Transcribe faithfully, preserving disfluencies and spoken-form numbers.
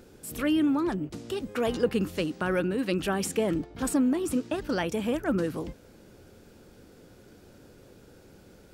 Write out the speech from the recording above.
It's three in one. Get great-looking feet by removing dry skin, plus amazing Epilator hair removal.